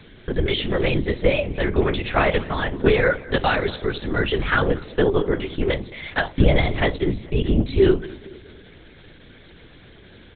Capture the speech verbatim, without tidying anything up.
But the mission remains the same. They're going to try to find where the virus first emerged and how it spilled over to humans. Uh, C N N has been speaking to